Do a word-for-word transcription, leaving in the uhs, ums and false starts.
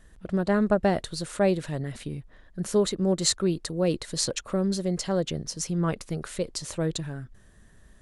but Madame Babette was afraid of her nephew, and thought it more discreet to wait for such crumbs of intelligence as he might think fit to throw to her.